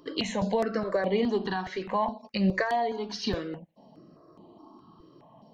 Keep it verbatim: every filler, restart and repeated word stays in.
y soporta un carril de tráfico en cada dirección.